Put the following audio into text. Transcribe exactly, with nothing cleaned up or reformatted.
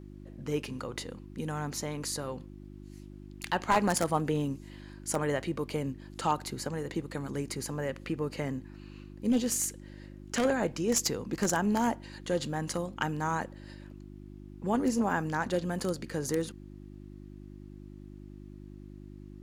they can go to. You know what I'm saying? So I pride myself on being somebody that people can talk to, somebody that people can relate to, somebody that people can, you know, just tell their ideas to, because I'm not judgmental. I'm not, one reason why I'm not judgmental is because there's